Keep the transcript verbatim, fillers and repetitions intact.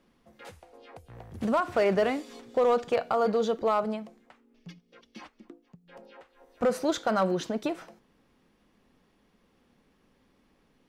Два фейдери, короткі, але дуже плавні. Прослушка навушників.